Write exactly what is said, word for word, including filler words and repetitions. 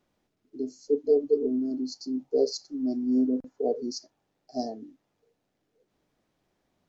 The foot of the owner is the best manure for his hand.